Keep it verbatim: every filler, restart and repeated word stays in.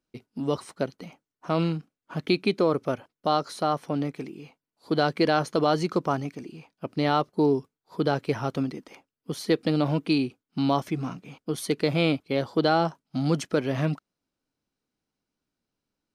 وقف کرتے ہیں۔ ہم حقیقی طور پر پاک صاف ہونے کے لیے، خدا کی راستہ بازی کو پانے کے لیے اپنے آپ کو خدا کے ہاتھوں میں دے دیں، اس سے اپنے گناہوں کی معافی مانگیں، اس سے کہیں کہ اے خدا مجھ پر رحم